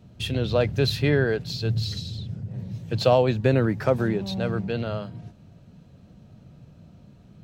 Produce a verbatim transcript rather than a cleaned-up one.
Is like this here. It's it's it's always been a recovery. It's never been a